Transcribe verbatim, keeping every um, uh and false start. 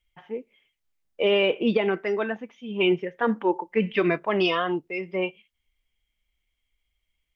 eh, y ya no tengo las exigencias tampoco que yo me ponía antes de